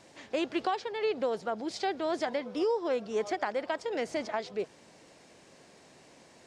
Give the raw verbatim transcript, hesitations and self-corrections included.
এই precautionary dose বা booster dose যাদের ডিউ হয়ে গিয়েছে তাদের কাছে মেসেজ আসবে।